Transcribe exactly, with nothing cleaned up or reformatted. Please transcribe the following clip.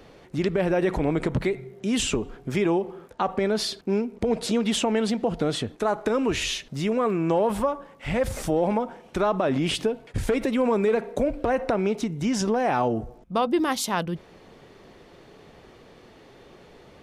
de liberdade econômica, porque isso virou apenas um pontinho de só menos importância. Tratamos de uma nova reforma trabalhista feita de uma maneira completamente desleal. Bob Machado.